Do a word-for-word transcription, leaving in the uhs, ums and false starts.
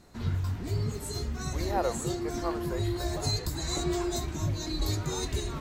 We had a really good conversation about it.